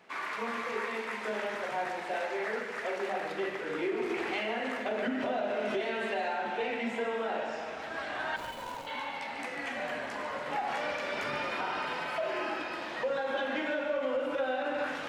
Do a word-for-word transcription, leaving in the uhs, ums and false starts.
I want to say thank you so much for having us out here. Like we have a gift for you and a group of jam staff. Thank you so much. Well, I'm giving it up for Melissa.